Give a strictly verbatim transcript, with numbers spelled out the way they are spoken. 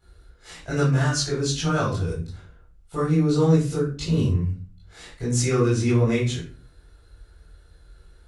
and the mask of his childhood, for he was only thirteen, concealed his evil nature.